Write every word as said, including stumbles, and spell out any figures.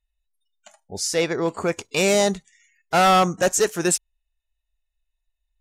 We'll save it real quick, and um, that's it for this.